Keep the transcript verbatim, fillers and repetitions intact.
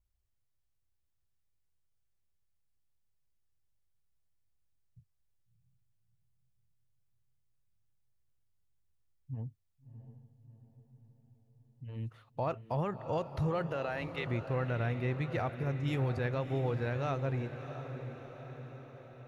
हम्म। हम्म। और और और थोड़ा डराएंगे भी, थोड़ा डराएंगे भी कि आपके साथ ये हो जाएगा वो हो जाएगा अगर ये